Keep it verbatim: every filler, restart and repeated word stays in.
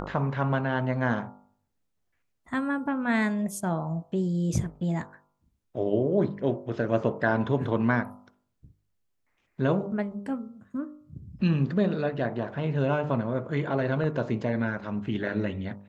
ทำทำมานานยังอ่ะถ้ามาประมาณสองปีสามปีละโอ้ยโอ้ประสบประสบการณ์ท่วมท้นมากแล้วมันก็หึอืมก็เป็นเราอยากอยากให้เธอเล่าให้ฟังหน่อยว่าแบบเอ้ยอะไรทำให้เธอตัดสินใจมาทำฟรีแลนซ์อะไรเงี้ย